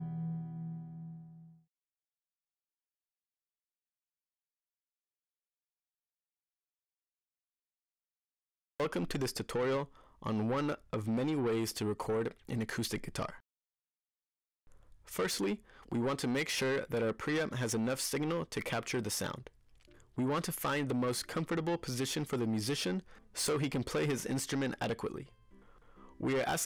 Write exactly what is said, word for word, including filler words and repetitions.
Welcome to this tutorial on one of many ways to record an acoustic guitar. Firstly, we want to make sure that our preamp has enough signal to capture the sound. We want to find the most comfortable position for the musician so he can play his instrument adequately. We are asking